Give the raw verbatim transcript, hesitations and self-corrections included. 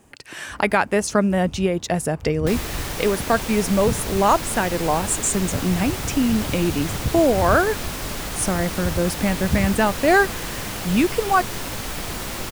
I got this from the G H S F Daily. It was Parkview's most lopsided loss since nineteen eighty-four. Sorry for those Panther fans out there. You can watch